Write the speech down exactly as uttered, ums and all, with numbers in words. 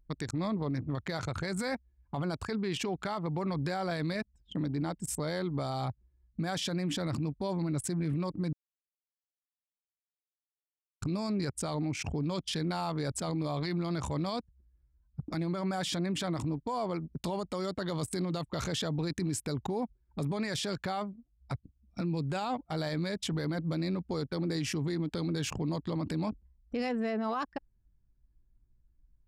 בתכנון, ועוד נתווכח אחרי זה, אבל נתחיל באישור קו, ובוא נודע על האמת, שמדינת ישראל, במאה שנים שאנחנו פה, ומנסים לבנות מדינת תכנון, יצרנו שכונות שינה, ויצרנו ערים לא נכונות, אני אומר מאה שנים שאנחנו פה, אבל את רוב הטעויות אגב עשינו דווקא אחרי שהבריטים הסתלקו, אז בוא ניישר קו, על מודע, על האמת, שבאמת בנינו פה יותר מדי יישובים, יותר מדי שכונות לא מתאימות? תראה, זה נורא קל.